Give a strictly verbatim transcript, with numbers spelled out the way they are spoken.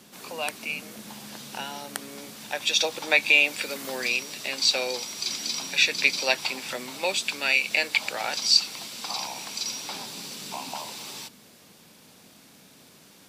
collecting. Um, I've just opened my game for the morning, and so I should be collecting from most of my Entbrats.